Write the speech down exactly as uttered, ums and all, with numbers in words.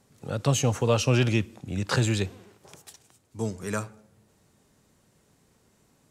Attention, il faudra changer le grip. Il est très usé. Bon, et là?